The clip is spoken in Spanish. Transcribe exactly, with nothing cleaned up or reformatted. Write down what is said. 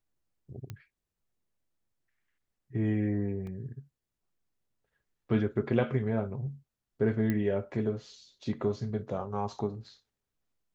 Eh, pues yo creo que la primera, ¿no? Preferiría que los chicos inventaran nuevas cosas.